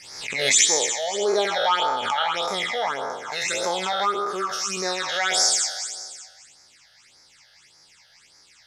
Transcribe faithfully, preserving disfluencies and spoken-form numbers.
Yes, sir. All the way down the bottom, bottom left-hand corner, is the phone number, Kurt's email address.